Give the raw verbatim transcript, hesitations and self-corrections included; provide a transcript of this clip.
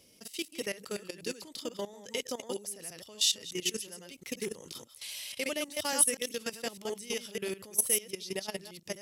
Le trafic d'alcool de contrebande est en hausse à l'approche des Jeux Olympiques de Londres. Et voilà une phrase qui devrait faire bondir le Conseil général du